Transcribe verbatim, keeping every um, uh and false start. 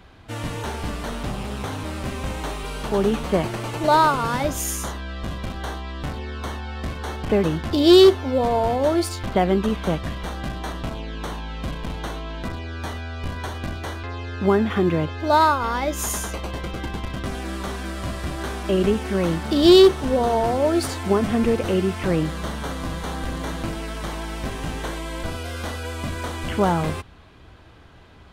forty-six plus thirty equals seventy-six. one hundred plus eighty-three equals one hundred eighty-three. twelve